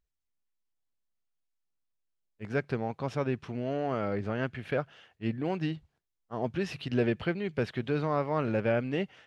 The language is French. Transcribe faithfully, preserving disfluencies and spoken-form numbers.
Exactement, cancer des poumons, euh, ils n'ont rien pu faire. Et ils l'ont dit. Hein, en plus, c'est qu'ils l'avaient prévenu, parce que deux ans avant, elle l'avait amené,